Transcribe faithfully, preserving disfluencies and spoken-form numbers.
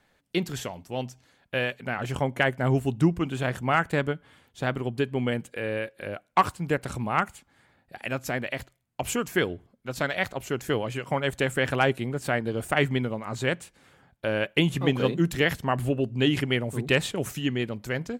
interessant. Want uh, nou, als je gewoon kijkt naar hoeveel doelpunten zij gemaakt hebben. Ze hebben er op dit moment uh, uh, achtendertig gemaakt. Ja, en dat zijn er echt absurd veel. Dat zijn er echt absurd veel. Als je gewoon even ter vergelijking, dat zijn er uh, vijf minder dan A Z. Uh, eentje minder okay. dan Utrecht, maar bijvoorbeeld negen meer dan Vitesse of vier meer dan Twente.